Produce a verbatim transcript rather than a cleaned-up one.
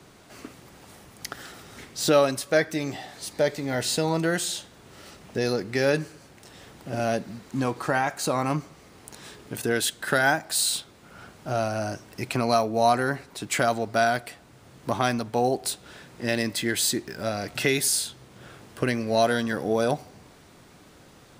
So inspecting inspecting our cylinders, they look good. Uh, no cracks on them. If there's cracks, uh, it can allow water to travel back behind the bolt and into your uh, case, putting water in your oil.